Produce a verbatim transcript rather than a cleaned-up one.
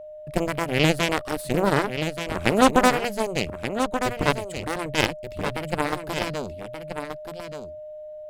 కిందట రిలీజ్ అయిన ఆ సినిమా రంగంలో కూడా రిలీజ్ అయింది. రంగంలో కూడా రిలీజ్ అయింది. చూడాలంటే థియేటర్కి రావక్కర్లేదు థియేటర్కి రావక్కర్లేదు